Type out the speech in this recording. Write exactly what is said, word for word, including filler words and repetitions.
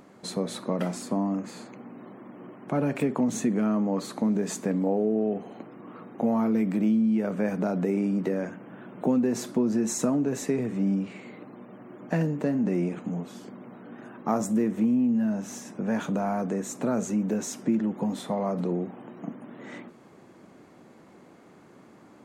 nossos corações, para que consigamos com destemor, com alegria verdadeira, com disposição de servir, entendermos as divinas verdades trazidas pelo Consolador.